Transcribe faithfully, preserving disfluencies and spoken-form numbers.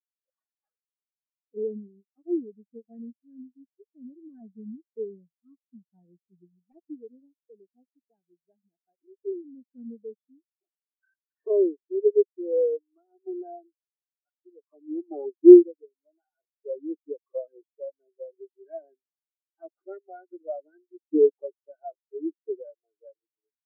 Eee, poi dicevano i suoi amici normal venite هفت نفر رسیدیم بعد دوباره رفت بالا پس دوازده نفر این که این نشانه باشه خب ببینید معمولا وقتی بخوام یه موضوع رو به عنوان افزایش یا کاهشگر نظر بگیرن حتما باید روند دو تا سه هفته‌ای رو در نظر بگیرن